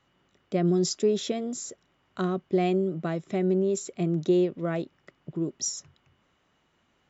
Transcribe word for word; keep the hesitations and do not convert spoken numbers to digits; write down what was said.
demonstrations are planned by feminist and gay rights groups